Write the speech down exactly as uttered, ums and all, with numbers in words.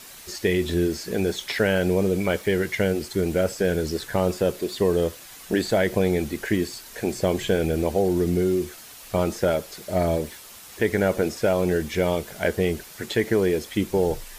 stages in this trend. One of the, my favorite trends to invest in is this concept of sort of recycling and decreased consumption, and the whole remove concept of picking up and selling your junk. I think particularly as people